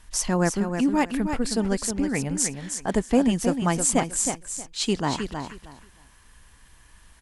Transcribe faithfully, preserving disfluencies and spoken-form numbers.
However, However, you write from personal experience of the failings of my sex. She laughed.